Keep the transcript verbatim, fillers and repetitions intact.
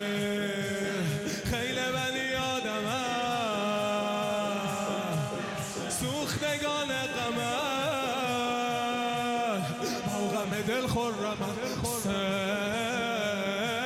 خیلی بدی آدمه سوختگان غمه با غم دل خورم